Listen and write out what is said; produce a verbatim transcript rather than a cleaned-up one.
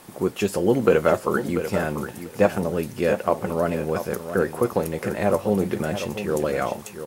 with just a little bit of effort, you can definitely get up and running with it very quickly, and it can add a whole new dimension to your layout.